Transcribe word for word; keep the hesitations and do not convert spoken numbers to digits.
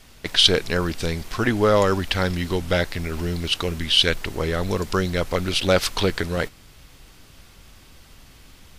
set and everything pretty well. Every time you go back into the room, it's going to be set the way I'm going to bring up. I'm just left clicking right